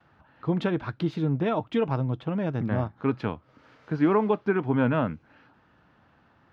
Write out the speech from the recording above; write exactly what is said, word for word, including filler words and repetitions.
검찰이 받기 싫은데 억지로 받은 것처럼 해야 된다. 네, 그렇죠. 그래서 이런 것들을 보면은